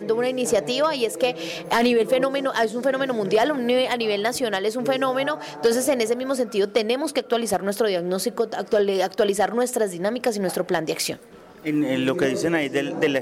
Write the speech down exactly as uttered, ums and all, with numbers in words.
Una iniciativa y es que a nivel fenómeno, es un fenómeno mundial, a nivel nacional es un fenómeno, entonces en ese mismo sentido tenemos que actualizar nuestro diagnóstico, actualizar nuestras dinámicas y nuestro plan de acción. En, en lo que dicen ahí del, del